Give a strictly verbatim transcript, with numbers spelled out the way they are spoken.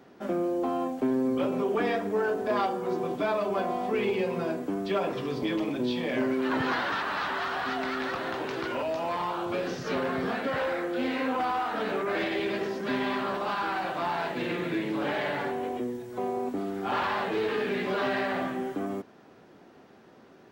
But the way it worked out was the fellow went free and the judge was given the chair. Officer McGurk, you are the greatest man alive, I do declare. I do declare.